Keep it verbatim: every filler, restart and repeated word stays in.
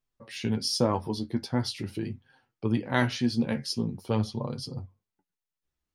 eruption itself was a catastrophe, but the ash is an excellent fertilizer.